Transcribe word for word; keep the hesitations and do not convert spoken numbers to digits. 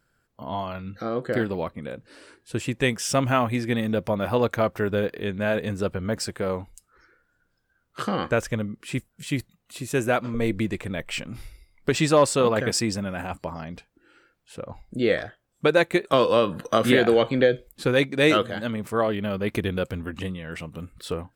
on oh, okay. Fear the Walking Dead. So she thinks somehow he's going to end up on the helicopter that and that ends up in Mexico. Huh. That's going to she she she says that may be the connection. But she's also okay. like a season and a half behind. So yeah. But that could Oh, of uh, uh, Fear yeah. the Walking Dead? So they they okay. I mean for all you know, they could end up in Virginia or something. So